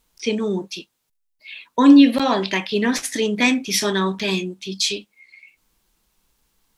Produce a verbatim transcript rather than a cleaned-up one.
tenuti. Ogni volta che i nostri intenti sono autentici,